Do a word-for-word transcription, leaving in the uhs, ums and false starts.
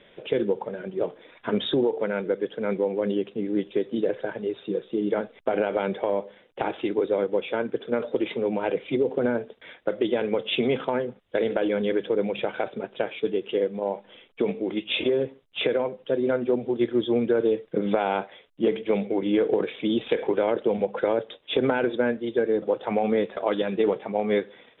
کل بکنند یا همسو بکنند و بتونن به عنوان یک نیروی جدی در صحنه سیاسی ایران بر روندها تاثیرگذار باشند، بتونن خودشون رو معرفی بکنند و بگن ما چی می‌خوایم. در این بیانیه به طور مشخص مطرح شده که ما جمهوری چیه، چرا در ایران جمهوری لزوم داره و یک جمهوری عرفی، سکولار، دموکرات چه مرزبندی داره با تمام آینده، با تمام